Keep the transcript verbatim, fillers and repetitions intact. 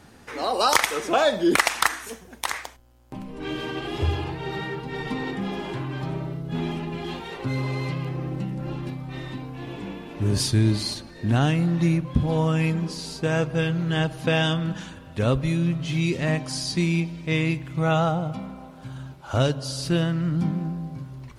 Olha lá, sangue! This is ninety point seven F M W G X C Acra, Hudson.